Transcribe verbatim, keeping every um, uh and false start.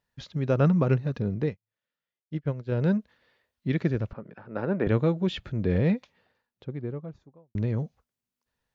싶습니다라는 말을 해야 되는데 이 병자는 이렇게 대답합니다. 나는 내려가고 싶은데 저기 내려갈 수가 없네요.